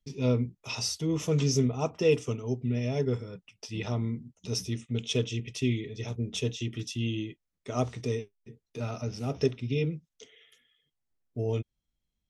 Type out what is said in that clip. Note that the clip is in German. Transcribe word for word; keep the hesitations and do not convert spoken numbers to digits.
Ähm, hast du von diesem Update von OpenAI gehört? Die haben, dass die mit ChatGPT, die hatten ChatGPT geupdatet, da also ein Update gegeben. Und